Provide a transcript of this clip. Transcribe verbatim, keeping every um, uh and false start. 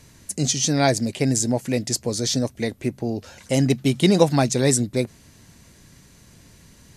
institutionalized mechanism of land dispossession of black people and the beginning of marginalizing black